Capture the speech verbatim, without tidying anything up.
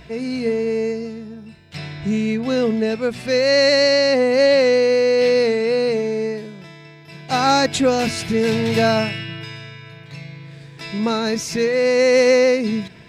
Yeah, He will never fail. I trust in God, my Savior,